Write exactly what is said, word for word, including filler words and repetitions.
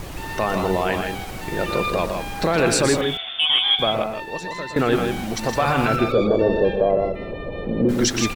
timeline. Ja tota, trailerissa oli vähän, siinä oli musta vähän näkyy tämmönen tota, nykyiseksi